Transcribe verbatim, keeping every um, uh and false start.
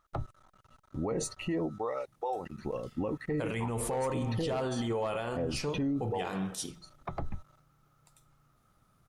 West Kilbride Bowling Club, located Rinofori gialli o arancio o bianchi.